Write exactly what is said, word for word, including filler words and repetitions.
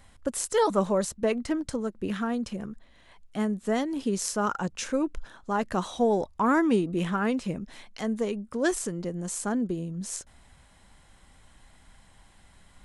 But still the horse begged him to look behind him. And then he saw a troop like a whole army behind him, and they glistened in the sunbeams.